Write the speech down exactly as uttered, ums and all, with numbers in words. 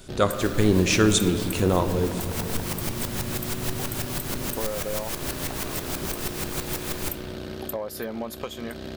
Doctor Payne assures me he cannot live. Where are they all? Oh, I see him. One's pushing you.